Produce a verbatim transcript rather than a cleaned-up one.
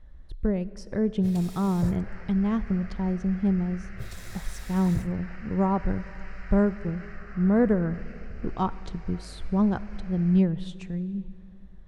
Spriggs urging them on and anathematizing him as a scoundrel, robber, burglar, murderer, who ought to be swung up to the nearest tree.